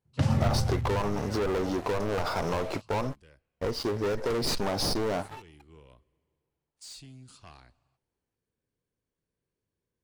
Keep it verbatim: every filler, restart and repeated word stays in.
αστικών γεωλογικών λαχανόκηπων έχει ιδιαίτερη σημασία.